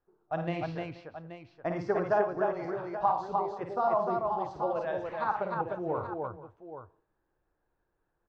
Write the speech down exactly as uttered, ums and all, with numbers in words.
A nation. A nation. A nation. And you say, was that really, really possible? It's not only possible, it has happened before.